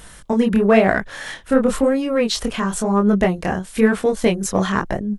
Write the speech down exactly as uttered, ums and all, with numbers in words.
Only beware, for before you reach the castle on the Banka, fearful things will happen.